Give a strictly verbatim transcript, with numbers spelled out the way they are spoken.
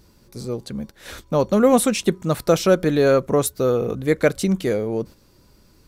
The Ultimate. Ну, вот. Но в любом случае, типа, на фотошопили просто две картинки, вот.